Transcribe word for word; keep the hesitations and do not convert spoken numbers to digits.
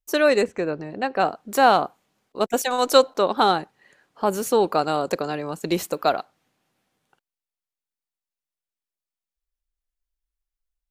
白いですけどね。なんか、じゃあ、私もちょっと、はい、外そうかなとかなります、リストから。